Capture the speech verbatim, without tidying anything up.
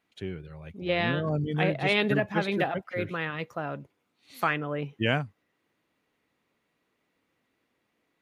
too. They're like, yeah, well, I, mean, I, just, I ended up having to pictures. upgrade my iCloud finally. Yeah.